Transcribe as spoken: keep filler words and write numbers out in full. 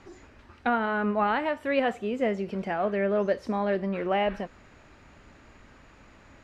Um, well, I have three Huskies, as you can tell. They're a little bit smaller than your Labs.